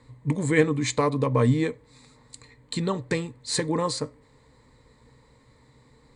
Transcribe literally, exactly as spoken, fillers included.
do governo do estado da Bahia, que não tem segurança.